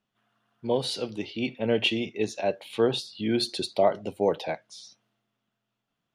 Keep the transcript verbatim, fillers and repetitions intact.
Most of the heat energy is at first used to start the vortex.